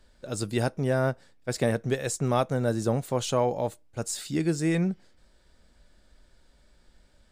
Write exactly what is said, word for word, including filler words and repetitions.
Also wir hatten ja, ich weiß gar nicht, hatten wir Aston Martin in der Saisonvorschau auf Platz vier gesehen?